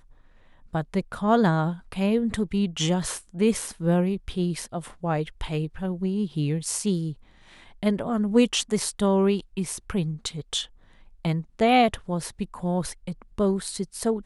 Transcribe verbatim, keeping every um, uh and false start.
but the color came to be just this very piece of white paper we here see, and on which the story is printed. And that was because it boasted so